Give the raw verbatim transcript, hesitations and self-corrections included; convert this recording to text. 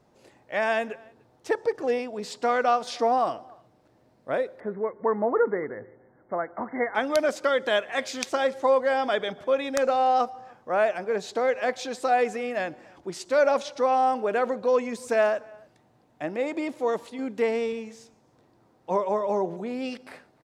And typically, we start off strong, right? Because we're, we're motivated. So like, okay, I'm going to start that exercise program. I've been putting it off, right? I'm going to start exercising. And we start off strong, whatever goal you set. And maybe for a few days or, or, or a week